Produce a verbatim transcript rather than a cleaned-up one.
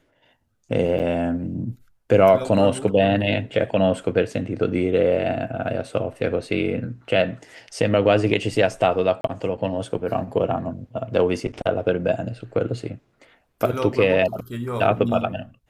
Ehm, però L'ho conosco conosco. bene, cioè conosco per sentito dire Hagia Sofia così, cioè sembra quasi che ci sia stato da quanto lo conosco, però ancora non devo visitarla per bene, su quello sì. Te Fa- Tu lo che hai propongo perché io visitato, mi, parlamene.